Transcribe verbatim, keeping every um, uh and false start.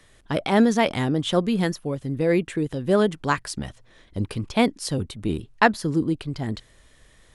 I am as I am, and shall be henceforth in very truth a village blacksmith, and content so to be, absolutely content.